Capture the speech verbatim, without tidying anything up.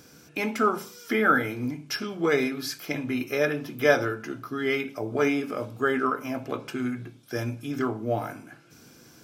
Interfering two waves can be added together to create a wave of greater amplitude than either one.